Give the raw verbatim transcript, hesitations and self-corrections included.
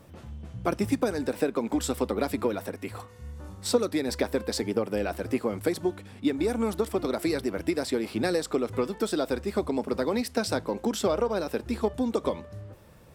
Participa en el tercer concurso fotográfico El Acertijo. Solo tienes que hacerte seguidor de El Acertijo en Facebook y enviarnos dos fotografías divertidas y originales con los productos El Acertijo como protagonistas a concurso arroba el acertijo punto com.